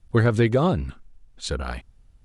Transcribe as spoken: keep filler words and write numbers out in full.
"Where have they gone?" said I.